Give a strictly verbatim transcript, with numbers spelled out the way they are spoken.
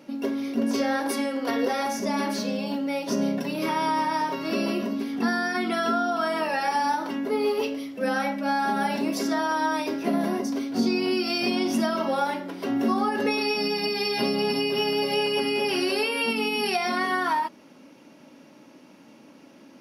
Down to my last step, she makes me happy. I know where I'll be, right by your side, 'cause she is the one for me.